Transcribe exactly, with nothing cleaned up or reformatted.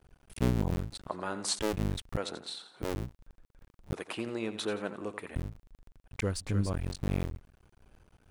A few moments, a man stood in his presence, who, with a keenly observant look at him, addressed him by his name.